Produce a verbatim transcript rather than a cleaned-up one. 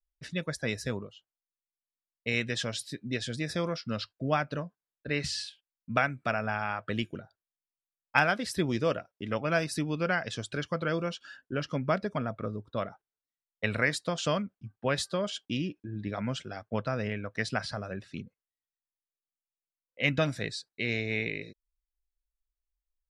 el cine cuesta diez euros. Eh, de, esos, de esos diez euros, unos cuatro, tres van para la película. A la distribuidora. Y luego la distribuidora, esos tres, cuatro euros, los comparte con la productora. El resto son impuestos y, digamos, la cuota de lo que es la sala del cine. Entonces, eh,